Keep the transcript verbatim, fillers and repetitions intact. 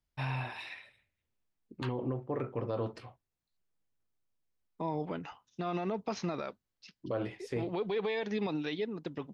Ah, no, no puedo recordar otro. Oh, bueno. No, no, no pasa nada. Sí, Vale, sí. Voy, voy, voy a ver Demon Slayer, no te preocupes.